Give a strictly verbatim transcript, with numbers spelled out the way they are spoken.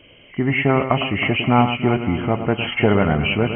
Kdy vyšel asi šestnáctiletý chlapec v červeném švetu,